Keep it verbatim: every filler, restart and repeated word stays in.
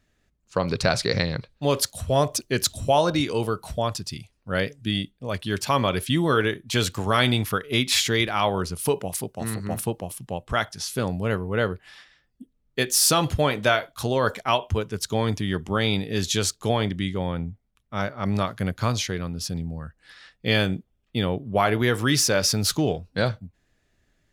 from the task at hand. Well, it's quant, it's quality over quantity, right? Be like you're talking about, if you were to just grinding for eight straight hours of football, football, mm-hmm. football, football, football, practice, film, whatever, whatever. At some point, that caloric output that's going through your brain is just going to be going, I, I'm not going to concentrate on this anymore. And, you know, why do we have recess in school? Yeah.